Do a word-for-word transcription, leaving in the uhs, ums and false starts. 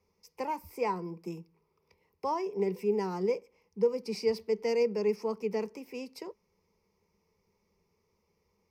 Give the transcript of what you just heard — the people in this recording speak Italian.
strazianti. Poi nel finale, dove ci si aspetterebbero i fuochi d'artificio,